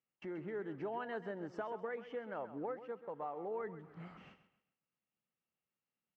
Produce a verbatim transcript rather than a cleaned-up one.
You're here to join us in the celebration of worship of our Lord